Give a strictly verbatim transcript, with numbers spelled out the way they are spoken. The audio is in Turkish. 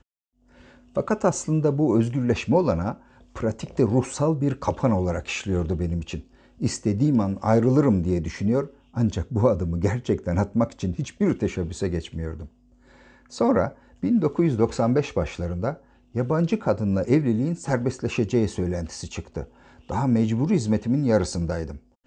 Fakat aslında bu özgürleşme olanağı pratikte ruhsal bir kapan olarak işliyordu benim için. İstediğim an ayrılırım diye düşünüyor ancak bu adımı gerçekten atmak için hiçbir teşebbüse geçmiyordum. Sonra bin dokuz yüz doksan beş başlarında yabancı kadınla evliliğin serbestleşeceği söylentisi çıktı. Daha mecburi hizmetimin yarısındaydım.